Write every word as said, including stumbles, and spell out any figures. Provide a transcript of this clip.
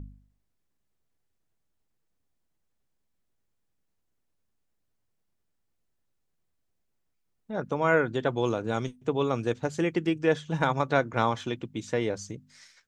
হ্যাঁ, তোমার যেটা বললা, যে আমি তো বললাম যে ফ্যাসিলিটি দিক দিয়ে আসলে আমরা গ্রাম আসলে একটু পিছাই আছি।